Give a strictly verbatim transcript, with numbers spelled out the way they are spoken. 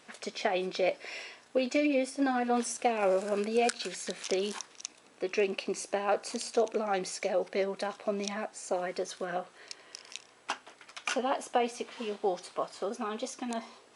have to change it. We do use the nylon scourer on the edges of the, the drinking spout to stop lime scale build up on the outside as well. So that's basically your water bottles. Now I'm just going to